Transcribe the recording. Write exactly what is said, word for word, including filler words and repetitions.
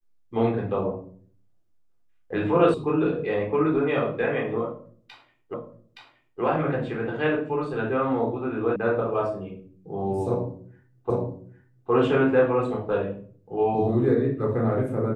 ممكن طبعا. الفرص كل يعني كل دنيا قدام يعني الو- الواحد ما كانش بيتخيل الفرص اللي هتبقى موجودة دلوقتي ثلاث أربع سنين. و بالظبط. كل شوية بتلاقي فرص مختلفة. و وبيقول يا ريت لو كان عارفها